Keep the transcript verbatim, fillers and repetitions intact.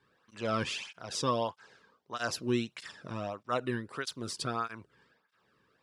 Josh. I saw last week, uh, right during Christmas time,